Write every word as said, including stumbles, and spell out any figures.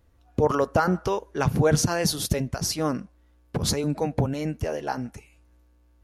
Por lo tanto, la fuerza de sustentación posee un componente adelante.